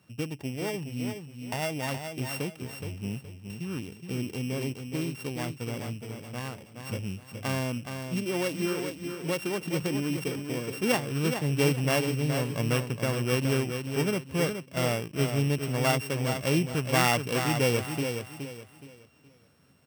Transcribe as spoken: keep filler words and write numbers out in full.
biblical worldview, all life is sacred, mm-hmm. period, and, and that includes the life of that unborn child. Mm-hmm. Um, you know what, you're, what's what's the difference in research for us? So yeah, you're listening to Gage Magazine on American Family Radio. We're going to put, uh, as we mentioned in the last segment, A provides every day a